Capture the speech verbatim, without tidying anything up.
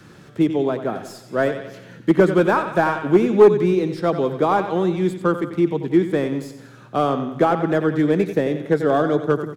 people like us, right? Because without that, we would be in trouble. If God only used perfect people to do things, um, God would never do anything because there are no perfect